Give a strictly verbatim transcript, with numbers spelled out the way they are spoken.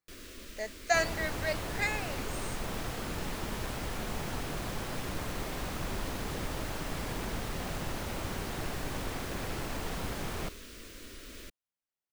The Thunderbrick Craze.